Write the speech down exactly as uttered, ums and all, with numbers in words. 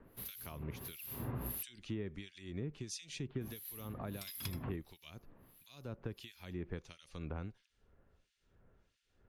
kalmıştır. Türkiye Birliği'ni kesin şekilde kuran Alaaddin Keykubat, Bağdat'taki halife tarafından